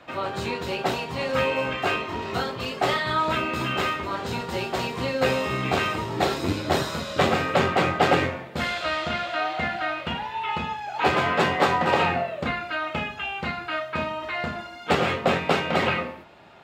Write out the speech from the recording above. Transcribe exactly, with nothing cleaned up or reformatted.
Won't you take me to Monkey Town? Won't you take me to Monkey